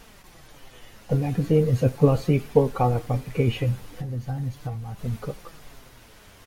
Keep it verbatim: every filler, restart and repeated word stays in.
The magazine is a glossy, full-color publication and design is by Martin Cook.